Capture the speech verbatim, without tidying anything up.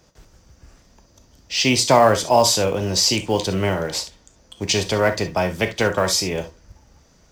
She stars also in the sequel to "Mirrors", which is directed by Victor Garcia.